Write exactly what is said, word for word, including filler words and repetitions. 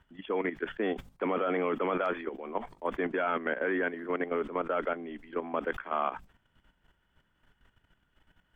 ဒီရှုံးနေတစ်ဆင့်ဓမ္မတာနိုင်ငံတော်ဓမ္မတာစီရောပေါ့နော်ဟောတင်ပြရမယ်အဲ့ဒီကနေပြီးတော့နိုင်ငံတော်ဓမ္မတာကနေပြီးတော့မှတခါ